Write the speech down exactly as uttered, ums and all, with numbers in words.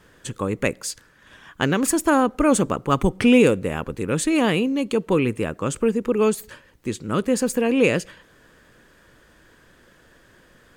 Ανάμεσα στα πρόσωπα που αποκλείονται από τη Ρωσία είναι και ο πολιτιακός πρωθυπουργός της Νότιας Αυστραλίας,